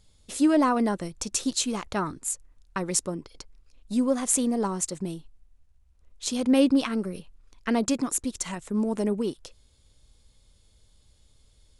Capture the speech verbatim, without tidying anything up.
"If you allow another to teach you that dance," I responded, "you will have seen the last of me." She had made me angry, and I did not speak to her for more than a week.